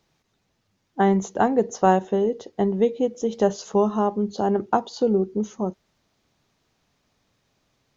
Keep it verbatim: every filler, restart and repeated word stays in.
Einst angezweifelt, entwickelt sich das Vorhaben zu einem absoluten Fortschritt.